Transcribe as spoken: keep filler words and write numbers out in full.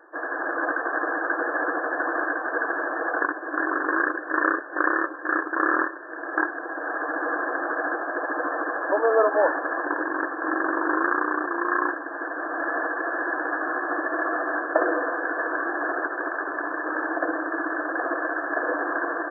Come a little more.